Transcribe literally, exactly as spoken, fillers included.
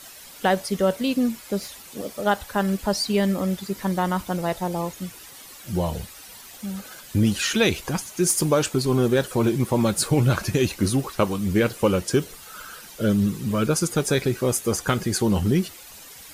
bleibt sie dort liegen, das Rad kann passieren und sie kann danach dann weiterlaufen. Wow. Ja. Nicht schlecht. Das ist zum Beispiel so eine wertvolle Information, nach der ich gesucht habe und ein wertvoller Tipp, ähm, weil das ist tatsächlich was, das kannte ich so noch nicht.